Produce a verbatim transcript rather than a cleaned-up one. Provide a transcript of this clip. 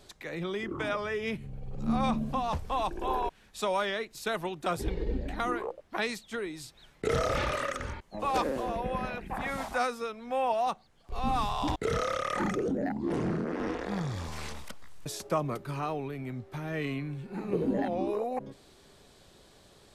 Scaly belly. Oh, ho, ho, ho. So I ate several dozen carrot pastries. Oh, a few dozen more. Oh. Stomach howling in pain. Oh.